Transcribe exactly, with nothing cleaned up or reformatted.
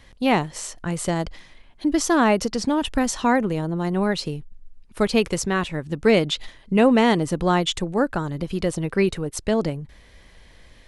"Yes," I said, "and besides, it does not press hardly on the minority. For take this matter of the bridge, no man is obliged to work on it if he doesn't agree to its building."